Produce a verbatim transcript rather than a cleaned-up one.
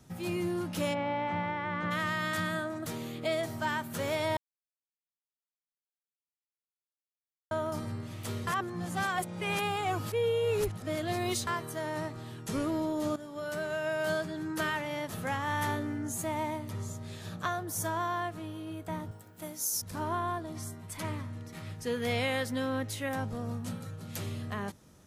If you can, if I fail, I'm a theory, Hillary Shatter, rule the world, and Mary Frances. I'm sorry that this call is tapped, so there's no trouble. I